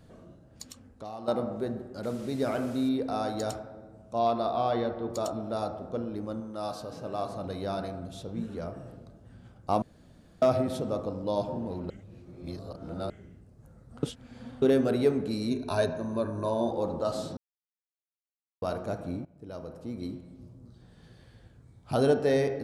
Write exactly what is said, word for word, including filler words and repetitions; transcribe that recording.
क़ाल rabbi rabbi जअल्ली आया क़ाल आयतुका अल्ला तुकल्लिमन्नास सलासा लयालिन सविय्या सदक़ल्लाहु मौलाना। सूरह मरियम की आयत नंबर नौ और दस बारका की तिलावत की गई। हज़रत